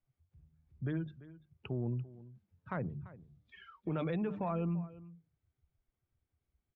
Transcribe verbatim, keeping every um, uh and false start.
Bild, Ton, Timing. Und am Ende vor allem